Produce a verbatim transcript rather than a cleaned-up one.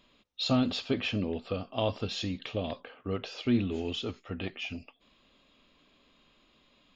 Science fiction author Arthur C. Clarke wrote Three Laws of Prediction.